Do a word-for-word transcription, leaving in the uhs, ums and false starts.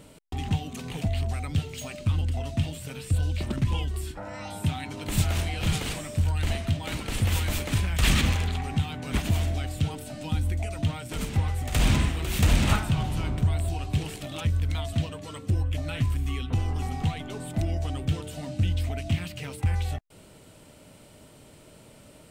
Behold the poacher at a mulch like I'm a little post at a soldier and bolt. Sign of the time we allowed when a primate climb with a spine with attack. An eye but a bug like swamps and vines to get a rise out of rocks and vines. Top type price what a cost of life. The mouse water on a fork and knife and the allure isn't right. No score on a war torn beach with a cash cow's action.